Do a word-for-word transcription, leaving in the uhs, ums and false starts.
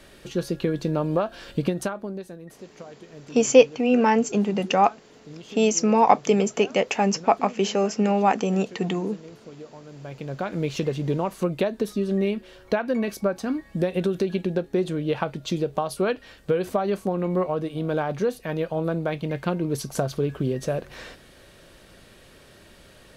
Social security number. You can tap on this and instead try to enter. He said three months into the job, he is more optimistic that transport officials know what they need to do. For your online banking account, make sure that you do not forget this username. Tap the next button, then it will take you to the page where you have to choose a password, verify your phone number or the email address, and your online banking account will be successfully created.